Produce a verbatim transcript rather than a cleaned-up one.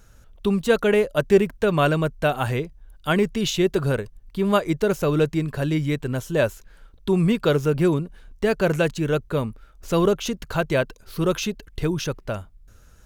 तुमच्याकडे अतिरिक्त मालमत्ता आहे आणि ती शेतघर किंवा इतर सवलतींखाली येत नसल्यास, तुम्ही कर्ज घेऊन त्या कर्जाची रक्कम संरक्षित खात्यात सुरक्षित ठेवू शकता.